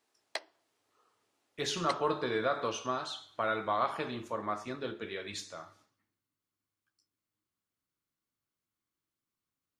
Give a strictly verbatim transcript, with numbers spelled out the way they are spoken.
Es un aporte de datos más para el bagaje de información del periodista.